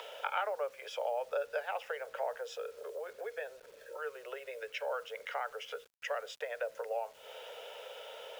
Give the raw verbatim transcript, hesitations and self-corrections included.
I don't know if you saw, the, the House Freedom Caucus, uh, we, we've been really leading the charge in Congress to try to stand up for law